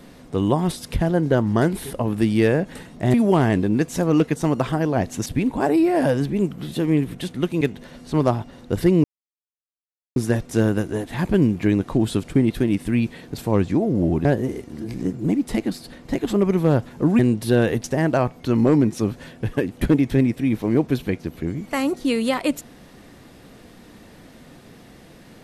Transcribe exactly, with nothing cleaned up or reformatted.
the last calendar month of the year, and rewind and let's have a look at some of the highlights. It's been quite a year. There's been, I mean, just looking at some of the the things that uh, that, that happened during the course of twenty twenty-three as far as your ward. Uh, maybe take us take us on a bit of a, a re- and uh, stand out uh, moments of twenty twenty-three from your perspective, Privy. Thank you. Yeah, it's